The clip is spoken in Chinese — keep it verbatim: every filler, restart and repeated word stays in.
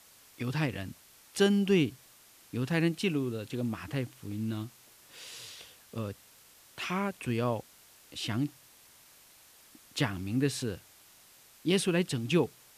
犹太人，针对犹太人记录的这个马太福音呢，呃，他主要想讲明的是，耶稣来拯救